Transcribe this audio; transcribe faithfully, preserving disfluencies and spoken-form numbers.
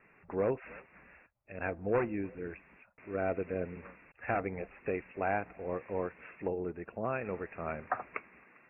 growth and have more users rather than having it stay flat or, or slowly decline over time.